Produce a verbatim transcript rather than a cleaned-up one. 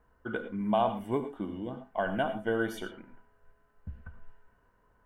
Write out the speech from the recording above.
Mavuku are not very certain.